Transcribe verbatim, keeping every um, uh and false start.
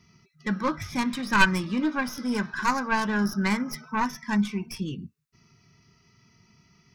The book centers on the University of Colorado's men's cross-country team.